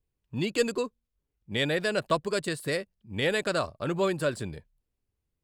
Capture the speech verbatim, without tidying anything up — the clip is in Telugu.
నీకెందుకు? నేనేదైనా తప్పుగా చేస్తే నేనే కదా అనుభవించాల్సింది.